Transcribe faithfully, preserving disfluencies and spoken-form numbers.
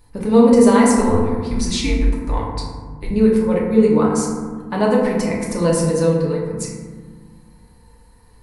But the moment his eyes fell on her, he was ashamed of the thought, and knew it for what it really was, another pretext to lessen his own delinquency.